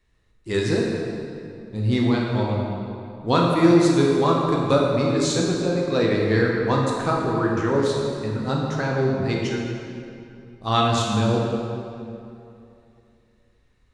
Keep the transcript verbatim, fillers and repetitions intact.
Is it? And he went on. One feels that if one could but meet a sympathetic lady here, one's cup will rejoice in untraveled nature. Honest Mill.